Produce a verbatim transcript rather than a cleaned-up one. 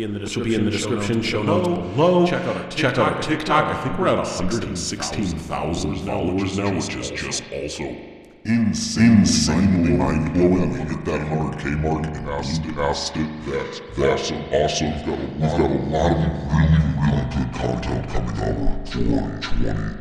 In the which will be in the description show notes below. Check out our TikTok. Check out our TikTok. I think we're at one hundred sixteen thousand followers now, which is just also insanely mind-blowing. We hit that one hundred K mark and asked it, asked it that. That's awesome. We've got a lot, we've got a lot of really, really good content coming out for twenty twenty.